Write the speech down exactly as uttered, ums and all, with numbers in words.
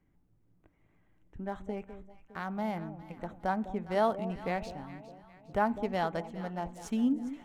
Toen dacht ik, amen. Ik dacht, dank je wel universum. Dank je wel dat je me laat zien